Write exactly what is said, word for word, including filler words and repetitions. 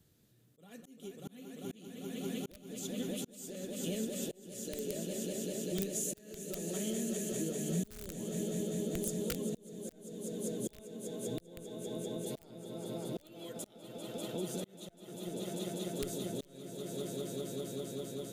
But I think it right, right, right, right. The scripture said in Hosea, when it says the land will mourn. It's mourn. One more time. Hosea chapter four.